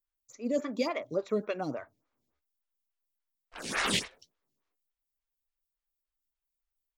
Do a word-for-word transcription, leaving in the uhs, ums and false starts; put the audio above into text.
He doesn't get it. Let's rip another.